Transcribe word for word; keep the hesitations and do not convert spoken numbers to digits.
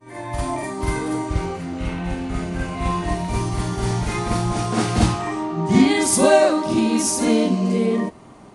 This world keeps spinning.